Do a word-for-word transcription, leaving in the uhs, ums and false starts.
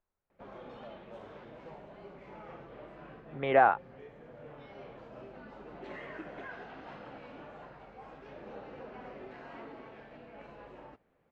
Mira,